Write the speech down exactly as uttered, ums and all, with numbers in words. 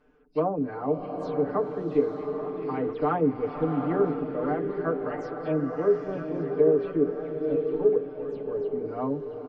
Well now, Sir Humphrey Duke, I dined with him years ago at Cartwright, and Wordsworth was there too. A poet, Wordsworth, you know.